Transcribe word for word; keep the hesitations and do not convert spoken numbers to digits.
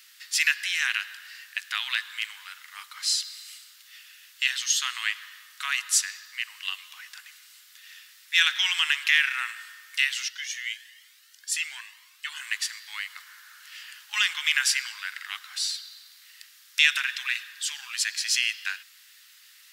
sinä tiedät, että olet minulle rakas. Jeesus sanoi, kaitse minun lampaitani. Vielä kolmannen kerran Jeesus kysyi, Simon, Johanneksen poika, olenko minä sinulle rakas? Pietari tuli surulliseksi siitä,